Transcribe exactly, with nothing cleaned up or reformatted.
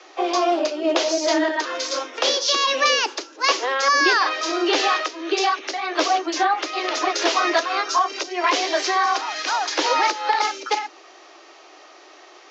Wonderland, all we right in the cell.